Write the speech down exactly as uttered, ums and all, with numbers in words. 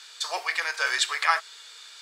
So what we're going to do is we're going